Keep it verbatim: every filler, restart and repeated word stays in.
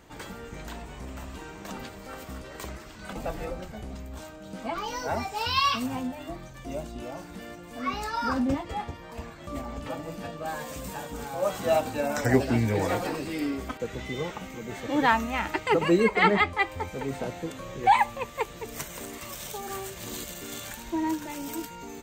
Sampai udah kan? Ya? Ayo, iya, siap. Mau lihat ya? Oh, siap, siap. 가격 보이는 거야? satu kilo lebih satu. Kurangnya. Lebih, lebih satu. Ya.